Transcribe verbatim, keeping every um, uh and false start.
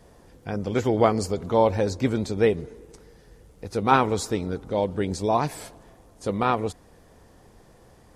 and the little ones that God has given to them. It's a marvellous thing that God brings life. It's a marvellous